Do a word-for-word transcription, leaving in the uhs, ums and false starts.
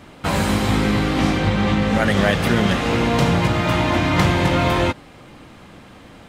Running right through me.